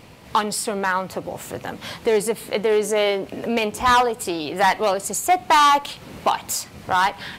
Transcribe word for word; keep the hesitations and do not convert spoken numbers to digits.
unsurmountable for them. There's a, there's a mentality that, well, it's a setback, but, right?